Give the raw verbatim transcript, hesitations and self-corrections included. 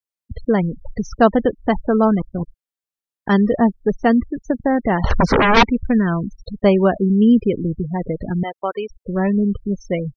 At length discovered at Thessalonica, and as the sentence of their death was already pronounced, they were immediately beheaded and their bodies thrown into the sea.